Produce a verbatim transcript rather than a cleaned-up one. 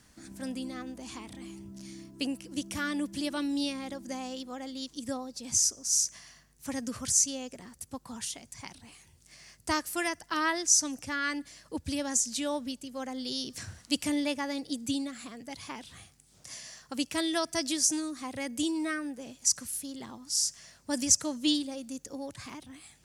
från din ande, Herre. Vi kan uppleva mer av dig i våra liv idag, Jesus. För att du har segrat på korset, Herre. Tack för att allt som kan upplevas jobbigt i våra liv, vi kan lägga den i dina händer, Herre. Och vi kan låta just nu, Herre, din ande ska fylla oss. Och att vi ska vila i ditt ord, Herre.